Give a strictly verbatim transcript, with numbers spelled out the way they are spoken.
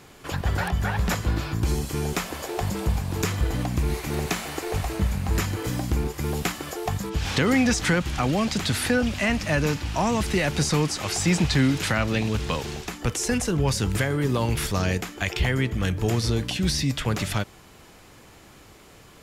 During this trip, I wanted to film and edit all of the episodes of Season two Traveling with Bo. But since it was a very long flight, I carried my Bose Q C twenty-five